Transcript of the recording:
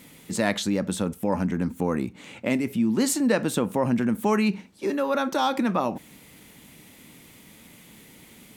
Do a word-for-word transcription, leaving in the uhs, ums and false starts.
It's actually episode four hundred forty. And if you listened to episode four hundred forty, you know what I'm talking about.